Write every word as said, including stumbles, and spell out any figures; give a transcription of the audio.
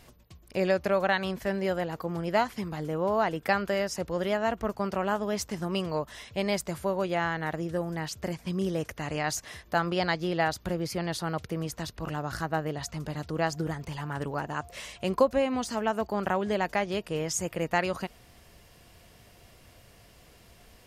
El otro gran incendio de la comunidad, en Valdebó, Alicante, se podría dar por controlado este domingo. En este fuego ya han ardido unas trece mil hectáreas. También allí las previsiones son optimistas por la bajada de las temperaturas durante la madrugada. En COPE hemos hablado con Raúl de la Calle, que es secretario general